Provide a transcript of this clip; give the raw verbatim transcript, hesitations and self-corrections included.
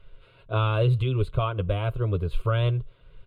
Uh, this dude was caught in a bathroom with his friend.